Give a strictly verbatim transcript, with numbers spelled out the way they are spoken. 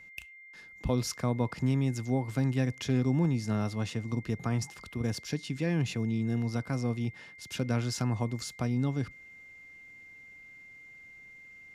Polska obok Niemiec, Włoch, Węgier czy Rumunii znalazła się w grupie państw, które sprzeciwiają się unijnemu zakazowi sprzedaży samochodów spalinowych.